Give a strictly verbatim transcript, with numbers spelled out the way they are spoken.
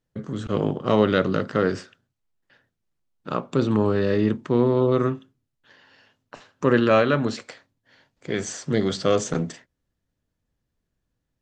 Me puso a volar la cabeza. Ah, pues me voy a ir por, por el lado de la música, que es, me gusta bastante.